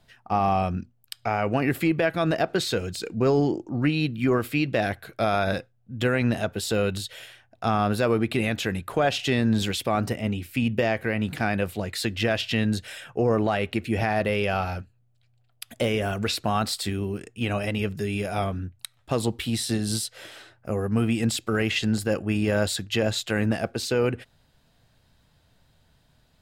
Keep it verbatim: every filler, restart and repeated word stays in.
Um, I want your feedback on the episodes. We'll read your feedback uh, during the episodes. Um, is that way we can answer any questions, respond to any feedback or any kind of like suggestions, or like if you had a uh, a uh, response to, you know, any of the um, puzzle pieces or movie inspirations that we uh, suggest during the episode.